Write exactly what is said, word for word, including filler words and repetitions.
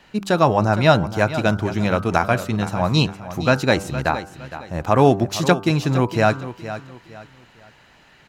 세입자가 원하면 계약기간 도중에라도 나갈 수 있는 상황이 두 가지가 있습니다. 바로 묵시적 갱신으로 계약